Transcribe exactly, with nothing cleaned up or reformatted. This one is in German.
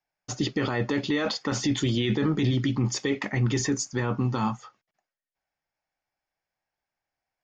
Du hast dich bereit erklärt, dass sie zu jedem beliebigen Zweck eingesetzt werden darf.